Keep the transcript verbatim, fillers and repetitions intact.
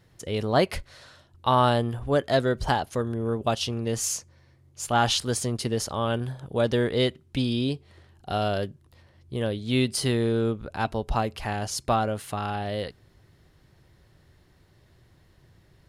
a like on whatever platform you were watching this slash listening to this on, whether it be uh you know YouTube, Apple Podcasts, Spotify,